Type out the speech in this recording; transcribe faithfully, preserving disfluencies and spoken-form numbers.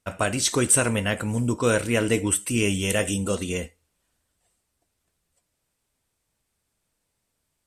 Parisko Hitzarmenak munduko herrialde guztiei eragingo die.